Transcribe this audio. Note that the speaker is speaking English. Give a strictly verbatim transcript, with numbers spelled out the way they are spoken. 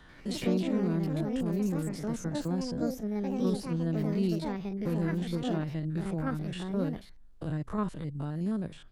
Stranger learned the first lesson, most of them indeed were those which I had before understood, but I profited by the others.